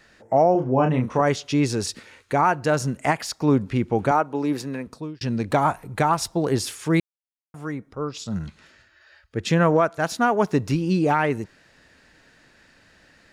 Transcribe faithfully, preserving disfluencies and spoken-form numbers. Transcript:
All one in Christ Jesus. God doesn't exclude people. God believes in inclusion. The go- gospel is free for every person. But you know what? That's not what the D E I... The